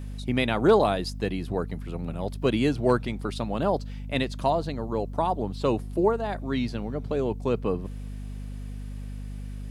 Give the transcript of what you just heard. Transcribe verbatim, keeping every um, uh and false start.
He may not realize that he's working for someone else, but he is working for someone else, and it's causing a real problem. So for that reason, we're going to play a little clip of